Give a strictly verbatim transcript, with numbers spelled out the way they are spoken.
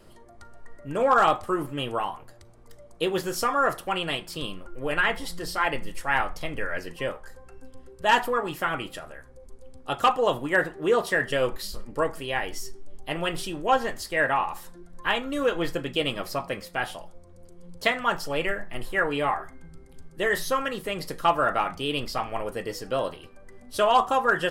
Nora proved me wrong. It was the summer of twenty nineteen when I just decided to try out Tinder as a joke. That's where we found each other. A couple of weird wheelchair jokes broke the ice, and when she wasn't scared off, I knew it was the beginning of something special. Ten months later, and here we are. There are so many things to cover about dating someone with a disability, so I'll cover just